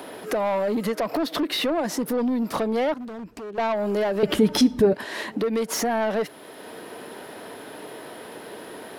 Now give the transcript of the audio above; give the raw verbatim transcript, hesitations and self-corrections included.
Il est en construction, c'est pour nous une première. Donc là, on est avec l'équipe de médecins